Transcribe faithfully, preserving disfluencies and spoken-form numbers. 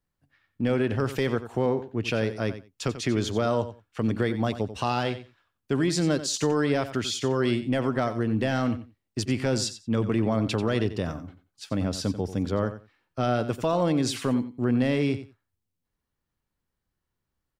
noted her favorite quote, which I, I took to as well, from the great Michael Pye. The reason that story after story never got written down is because nobody wanted to write it down. It's funny how simple things are. Uh, the following is from Renee